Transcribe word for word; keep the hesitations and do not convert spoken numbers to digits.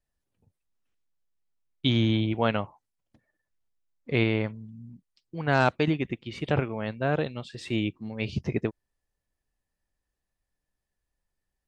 Y bueno, eh, una peli que te quisiera recomendar, no sé si, como me dijiste que te